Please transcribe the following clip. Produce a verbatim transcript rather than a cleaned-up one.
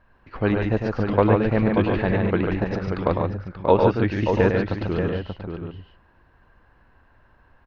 Die Qualitätskontrolle käme durch keine Qualitätskontrolle, außer durch sich selbst natürlich.